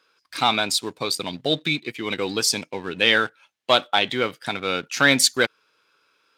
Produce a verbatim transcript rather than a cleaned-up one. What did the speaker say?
comments were posted on Boltbeat if you want to go listen over there. But I do have kind of a transcript